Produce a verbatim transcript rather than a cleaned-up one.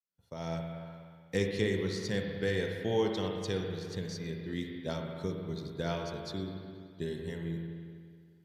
Five. A K versus Tampa Bay at four. Jonathan Taylor versus Tennessee at three. Dalvin Cook versus Dallas at two. Derrick Henry